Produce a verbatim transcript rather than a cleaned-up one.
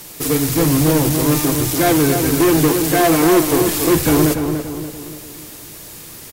organización o no, con otros fiscales, dependiendo cada voto, esta una